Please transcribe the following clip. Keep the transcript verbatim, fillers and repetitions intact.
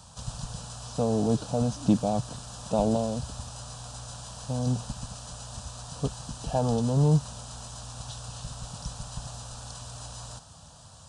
So we call this debug download, and put ten remaining.